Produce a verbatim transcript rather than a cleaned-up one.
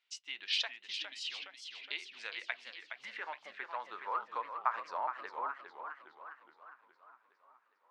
de chaque type de mission et vous avez activé différentes compétences de vol, comme par exemple les vols, les vols, les vols.